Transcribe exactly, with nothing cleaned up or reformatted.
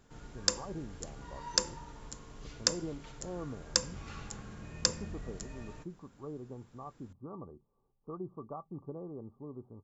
In writing gangbusters, the Canadian airmen participated in the secret raid against Nazi Germany. Thirty forgotten Canadians flew this